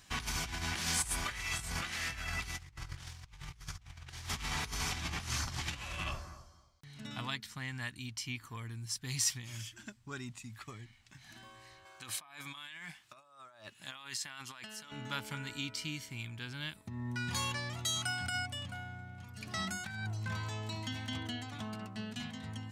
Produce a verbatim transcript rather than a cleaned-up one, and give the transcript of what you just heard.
I liked playing that E T chord in the Spaceman. What E T chord? The five minor. Oh, right. It always sounds like something but from the E T theme, doesn't it?